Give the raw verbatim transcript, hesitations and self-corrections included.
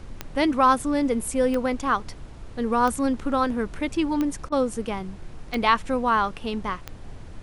Then Rosalind and Celia went out, and Rosalind put on her pretty woman's clothes again, and after a while came back.